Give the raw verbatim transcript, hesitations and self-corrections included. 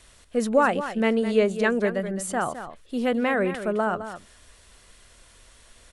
His wife, many years younger than himself, he had married for love.